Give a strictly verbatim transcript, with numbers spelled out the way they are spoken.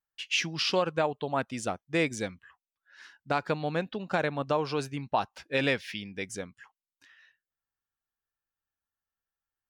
și ușor de automatizat. De exemplu, dacă în momentul în care mă dau jos din pat, elev fiind de exemplu,